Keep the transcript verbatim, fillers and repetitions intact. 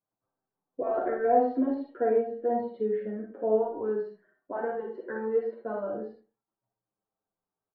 While Erasmus praised the institution, Pohl was one of its earliest fellows.